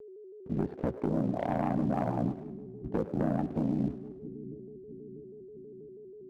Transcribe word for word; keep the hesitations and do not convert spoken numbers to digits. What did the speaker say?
just kept going on and on, just ranting.